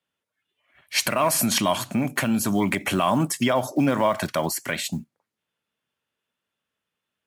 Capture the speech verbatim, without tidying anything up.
Straßenschlachten können sowohl geplant wie auch unerwartet ausbrechen.